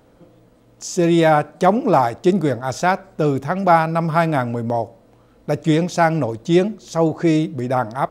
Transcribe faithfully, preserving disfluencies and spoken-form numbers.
Syria chống lại chính quyền Assad từ tháng ba năm hai nghìn không trăm mười một đã chuyển sang nội chiến sau khi bị đàn áp